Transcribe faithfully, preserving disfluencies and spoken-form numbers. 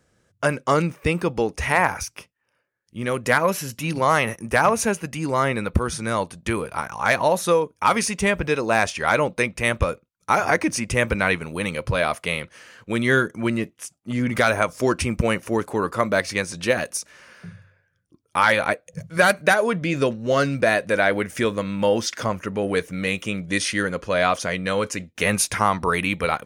an unthinkable task. You know, Dallas's D-line, Dallas has the D-line and the personnel to do it. I, I also, obviously Tampa did it last year. I don't think Tampa, I, I could see Tampa not even winning a playoff game when you're, when you, you got to have fourteen point fourth quarter comebacks against the Jets. I, I that that would be the one bet that I would feel the most comfortable with making this year in the playoffs. I know it's against Tom Brady, but I,